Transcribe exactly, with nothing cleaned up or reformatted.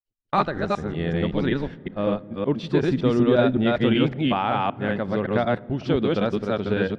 A tak zase nie, no pozri, určite si to ľudia niektorí chápu, nejaká vzorka, ak púšťajú do času, pretože